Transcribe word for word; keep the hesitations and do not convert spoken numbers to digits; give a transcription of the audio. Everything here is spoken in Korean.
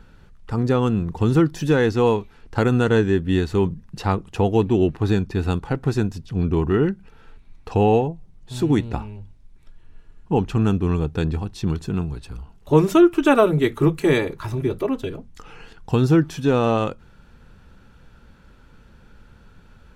당장은 건설 투자에서 다른 나라에 대비해서 자, 적어도 오 퍼센트에서 한 팔 퍼센트 정도를 더 쓰고 있다. 음. 엄청난 돈을 갖다 이제 헛짐을 쓰는 거죠. 건설 투자라는 게 그렇게 가성비가 떨어져요? 건설 투자